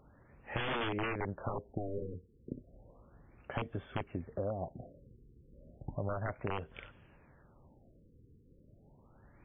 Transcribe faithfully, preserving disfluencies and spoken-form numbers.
How do we even take the, take the switches out? I might have to